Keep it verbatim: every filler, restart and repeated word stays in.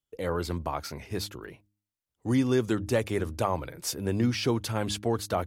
eras in boxing history. Relive their decade of dominance in the new Showtime Sports documentary